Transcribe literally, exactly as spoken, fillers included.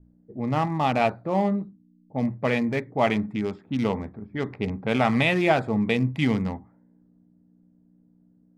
Una maratón comprende cuarenta y dos kilómetros, ¿sí o qué? Entonces la media son veintiuno.